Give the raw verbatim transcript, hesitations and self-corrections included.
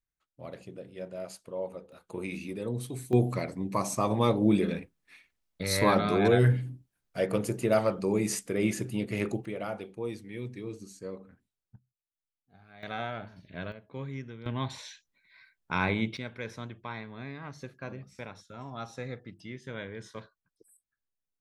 A hora que da- ia dar as provas, a corrigida era um sufoco, cara. Não passava uma agulha, velho. É, não, era. Suador. Aí quando você tirava dois, três, você tinha que recuperar depois. Meu Deus do céu, cara. Ah, Era, era corrida, viu? Nossa. Aí tinha pressão de pai e mãe. Ah, você ficar de Nossa. recuperação, ah, você repetir, você vai ver só.